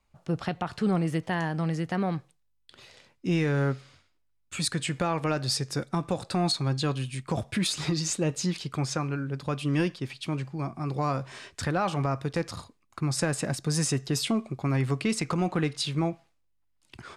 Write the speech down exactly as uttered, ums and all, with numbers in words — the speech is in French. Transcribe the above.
à peu près partout dans les États, dans les États membres. Et euh, puisque tu parles voilà, de cette importance, on va dire, du, du corpus législatif qui concerne le, le droit du numérique, qui est effectivement du coup un, un droit très large, on va peut-être commencer à, à se poser cette question qu'on, qu'on a évoquée, c'est comment collectivement